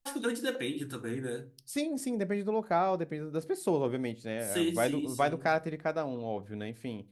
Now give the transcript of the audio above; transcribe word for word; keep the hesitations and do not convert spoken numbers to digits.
Acho que o grande depende também, né? Sim, sim, depende do local, depende das pessoas, obviamente, né? Sim, Vai sim, do, vai do sim. caráter de cada um, óbvio, né? Enfim.